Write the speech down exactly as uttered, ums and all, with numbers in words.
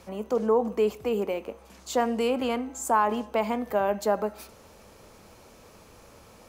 नहीं तो लोग देखते ही रह गए। चंदेलियन साड़ी पहनकर जब